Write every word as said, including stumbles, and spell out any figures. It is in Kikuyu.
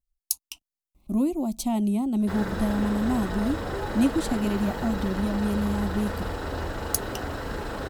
Rũĩ rwa Chania na mĩgũnda ya mananathi nĩigucagĩrĩria onjoria mĩena ya Thika.